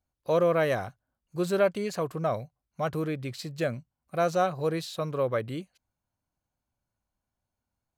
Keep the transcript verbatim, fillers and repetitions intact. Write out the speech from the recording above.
अर'राया गुजराती सावथुनाव माधुरी दीक्षितजों राजा हरीश चन्द्र बायदि